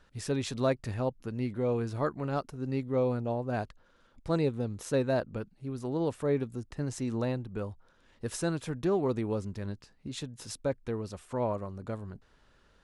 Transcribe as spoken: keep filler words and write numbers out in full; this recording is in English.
He said he should like to help the Negro. His heart went out to the Negro and all that. Plenty of them say that, but he was a little afraid of the Tennessee Land Bill. If Senator Dilworthy wasn't in it, he should suspect there was a fraud on the government.